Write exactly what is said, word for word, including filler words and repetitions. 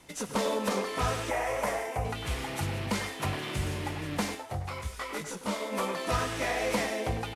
It's a full moon funky. It's a full moon funky.